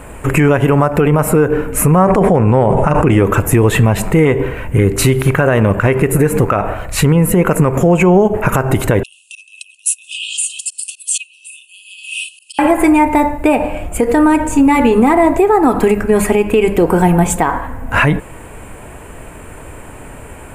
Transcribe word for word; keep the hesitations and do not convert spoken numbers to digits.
普及が広まっておりますスマートフォンのアプリを活用しまして、えー、地域課題の解決ですとか市民生活の向上を図っていきたい。開発にあたって瀬戸町ナビならではの取り組みをされていると伺いました。はい。